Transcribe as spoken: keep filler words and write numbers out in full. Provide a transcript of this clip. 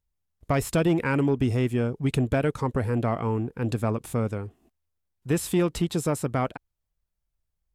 By studying animal behavior, we can better comprehend our own and develop further. This field teaches us about